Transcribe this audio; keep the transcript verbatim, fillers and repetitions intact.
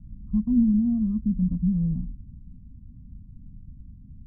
เขาต้องรู้แน่เลยว่ากูเป็นกระเทยอ่ะ